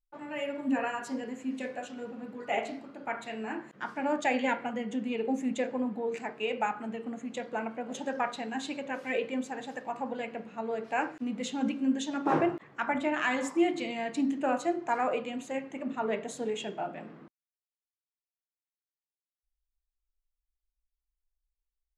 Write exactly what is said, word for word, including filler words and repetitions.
আপনারা এরকম যারা আছেন যাদের ফিউচারটা আসলে ওইভাবে গোলটা অ্যাচিভ করতে পারছেন না, আপনারাও চাইলে আপনাদের যদি এরকম ফিউচার কোনো গোল থাকে বা আপনাদের কোনো ফিউচার প্ল্যান আপনারা গোছাতে পারছেন না, সেক্ষেত্রে আপনারা এটিএম স্যারের সাথে কথা বলে একটা ভালো একটা নির্দেশনা দিক নির্দেশনা পাবেন। আবার যারা আইএলটিএস নিয়ে চিন্তিত আছেন তারাও এটিএম স্যার থেকে ভালো একটা সলিউশন পাবেন।